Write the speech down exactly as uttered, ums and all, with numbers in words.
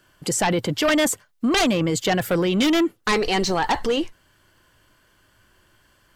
decided to join us. My name is Jennifer Lee Noonan. I'm Angela Epley.